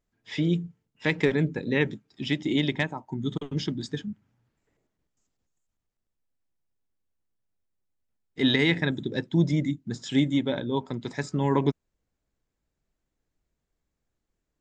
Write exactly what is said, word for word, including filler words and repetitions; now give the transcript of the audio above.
في فاكر انت لعبه جي تي اي اللي كانت على الكمبيوتر مش البلاي ستيشن، اللي هي كانت بتبقى اتنين دي دي بس تلاتة دي بقى، اللي هو كنت تحس ان هو راجل.